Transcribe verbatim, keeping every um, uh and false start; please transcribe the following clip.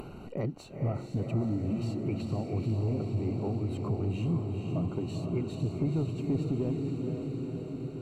Alt var naturligvis ekstraordinært ved årets K R G, Frankrigs ældste friluftsfestival.